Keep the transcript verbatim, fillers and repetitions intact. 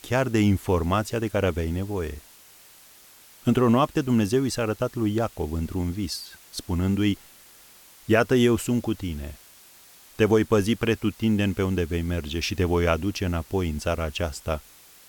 chiar de informația de care aveai nevoie. Într-o noapte Dumnezeu i s-a arătat lui Iacov într-un vis, spunându-i: iată, eu sunt cu tine. Te voi păzi pretutindeni pe unde vei merge și te voi aduce înapoi în țara aceasta,